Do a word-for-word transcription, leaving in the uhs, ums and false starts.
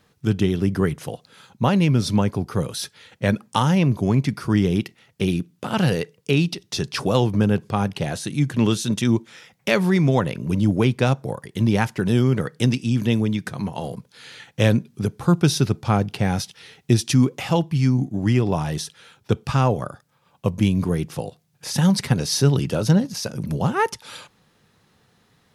The Daily Grateful. My name is Michael Kroos, and I am going to create a, about an eight to twelve minute podcast that you can listen to every morning when you wake up, or in the afternoon, or in the evening when you come home. And the purpose of the podcast is to help you realize the power of being grateful. Sounds kind of silly, doesn't it? So, what?